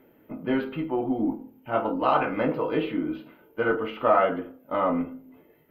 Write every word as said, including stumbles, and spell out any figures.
There's people who have a lot of mental issues that are prescribed um,